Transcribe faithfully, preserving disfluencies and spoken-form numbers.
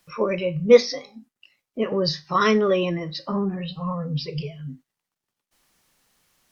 reported missing, it was finally in its owner's arms again.